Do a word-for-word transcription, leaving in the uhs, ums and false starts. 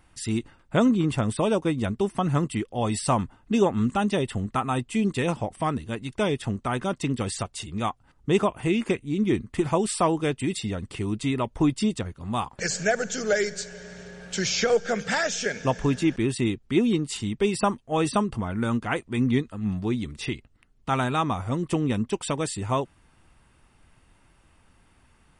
時，響現場所有嘅人都分享住愛心，呢個唔單止係從達賴尊者學翻嚟嘅，亦都係從大家正在實踐噶。美國喜劇演員脫口秀嘅主持人喬治洛佩茲就係咁話。洛佩茲表示，表現慈悲心、愛心同埋諒解永遠唔會延遲。達賴喇嘛響眾人祝壽嘅時候，